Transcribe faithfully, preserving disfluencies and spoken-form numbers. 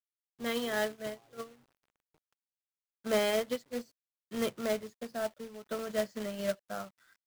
नहीं यार, मैं तो मैं जिसके मैं जिसके साथ हूँ वो तो मुझे ऐसे नहीं रखता।